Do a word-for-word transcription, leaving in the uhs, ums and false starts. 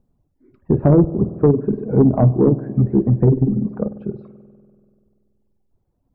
His house was filled with his own artworks, including paintings and sculptures.